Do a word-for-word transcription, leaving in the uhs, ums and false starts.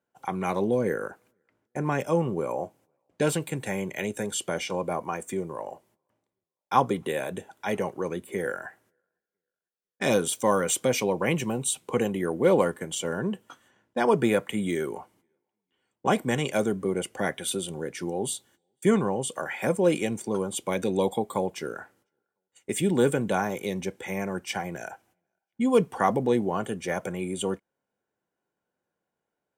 I'm not a lawyer, and my own will doesn't contain anything special about my funeral. I'll be dead, I don't really care. As far as special arrangements put into your will are concerned, that would be up to you. Like many other Buddhist practices and rituals, funerals are heavily influenced by the local culture. If you live and die in Japan or China, you would probably want a Japanese or